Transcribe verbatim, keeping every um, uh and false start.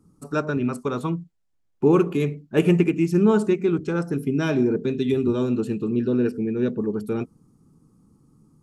plata ni más corazón. Porque hay gente que te dice, no, es que hay que luchar hasta el final y de repente yo he endeudado en doscientos mil dólares con mi novia por los restaurantes